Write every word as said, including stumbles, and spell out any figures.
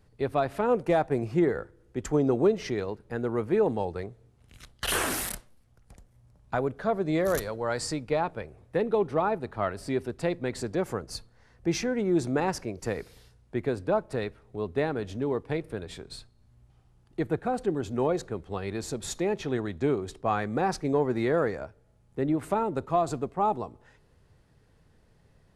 If I found gapping here between the windshield and the reveal molding, I would cover the area where I see gapping, then go drive the car to see if the tape makes a difference. Be sure to use masking tape, because duct tape will damage newer paint finishes. If the customer's noise complaint is substantially reduced by masking over the area, then you've found the cause of the problem.